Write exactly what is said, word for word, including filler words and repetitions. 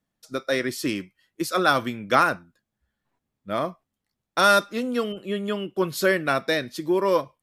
that I receive is a loving God. No? At yun yung, yun yung concern natin. Siguro,